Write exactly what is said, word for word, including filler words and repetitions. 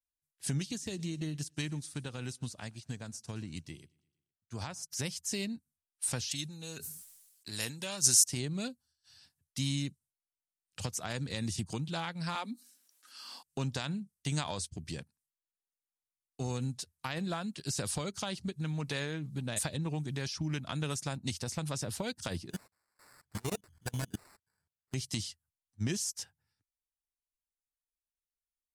Für mich ist ja die Idee des Bildungsföderalismus eigentlich eine ganz tolle Idee. Du hast sechzehn verschiedene Länder, Systeme, die trotz allem ähnliche Grundlagen haben und dann Dinge ausprobieren. Und ein Land ist erfolgreich mit einem Modell, mit einer Veränderung in der Schule, ein anderes Land nicht. Das Land, was erfolgreich ist, wird, wenn man richtig misst,